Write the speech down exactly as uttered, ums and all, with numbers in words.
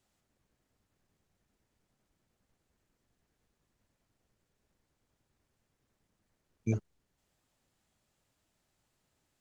نعم.